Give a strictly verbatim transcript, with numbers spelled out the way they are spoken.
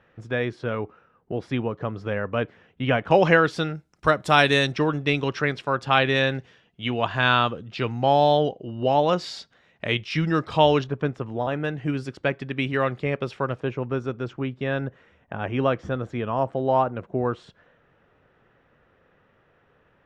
Wednesday, so we'll see what comes there. But you got Cole Harrison, prep tight end, Jordan Dingle, transfer tight end. You will have Jamal Wallace, a junior college defensive lineman who is expected to be here on campus for an official visit this weekend. Uh, he likes Tennessee an awful lot, and of course,